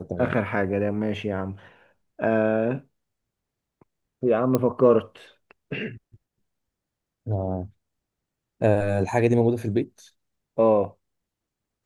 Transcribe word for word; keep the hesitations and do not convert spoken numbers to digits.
تمام. اخر حاجة ده ماشي يا عم. آه يا عم فكرت. آه. آه الحاجة دي موجودة في البيت. اه.